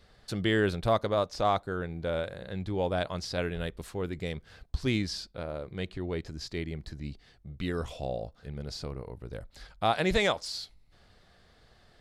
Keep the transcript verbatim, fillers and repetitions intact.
some beers and talk about soccer and uh, and do all that on Saturday night before the game, please uh, make your way to the stadium, to the beer hall in Minnesota over there. Uh, anything else?